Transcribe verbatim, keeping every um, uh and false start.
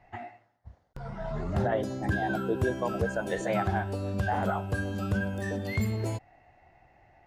Đây, căn nhà nằm phía trước có một cái sân để xe nữa ha, khá rộng.